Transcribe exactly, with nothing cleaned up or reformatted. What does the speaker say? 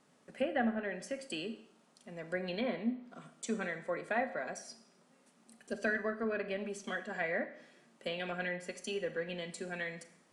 We pay them one hundred sixty and they're bringing in two hundred forty-five for us. The third worker would again be smart to hire, paying them one hundred sixty, they're bringing in two hundred